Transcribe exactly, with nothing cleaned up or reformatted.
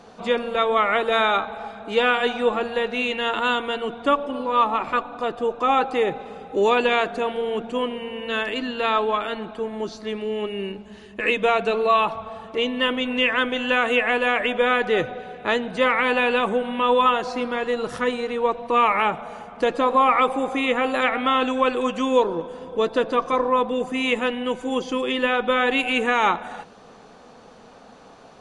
جل وعلا: يا أيها الذين آمنوا اتقوا الله حق تقاته ولا تموتن إلا وأنتم مسلمون. عباد الله، إن من نعم الله على عباده أن جعل لهم مواسم للخير والطاعة تتضاعف فيها الأعمال والأجور وتتقرب فيها النفوس إلى بارئها.